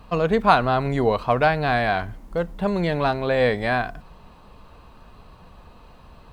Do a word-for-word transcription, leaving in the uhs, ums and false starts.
แล้วที่ผ่านมามึงอยู่กับเขาได้ไงอ่ะก็ถ้ามึงยังลังเลอย่างเงี้ย